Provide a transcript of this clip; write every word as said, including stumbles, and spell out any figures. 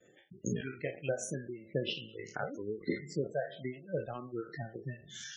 you get less than the inflation rate. Absolutely. So it's actually a downward kind of thing.